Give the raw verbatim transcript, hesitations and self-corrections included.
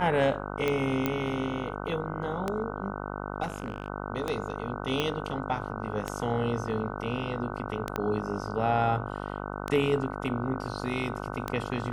Cara, é... eu não. Assim, beleza, eu entendo que é um parque de diversões, eu entendo que tem coisas lá, entendo que tem muita gente, que tem questões de